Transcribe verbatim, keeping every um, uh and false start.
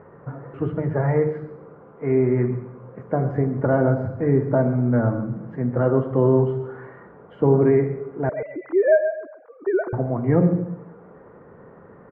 sus mensajes eh, están centradas, eh, están um, centrados todos sobre la necesidad de la comunión